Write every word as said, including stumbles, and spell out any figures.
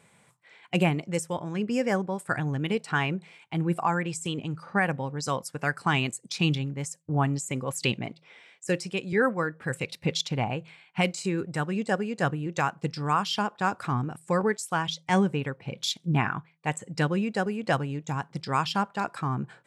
Again, this will only be available for a limited time, and we've already seen incredible results with our clients changing this one single statement. So to get your WordPerfect pitch today, head to www.thedrawshop.com forward slash elevator pitch now. That's www.thedrawshop.com